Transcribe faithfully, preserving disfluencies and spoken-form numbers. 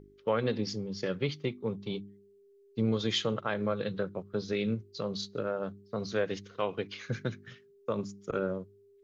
Freunde, die sind mir sehr wichtig und die, die muss ich schon einmal in der Woche sehen, sonst, äh, sonst werde ich traurig. Sonst, äh,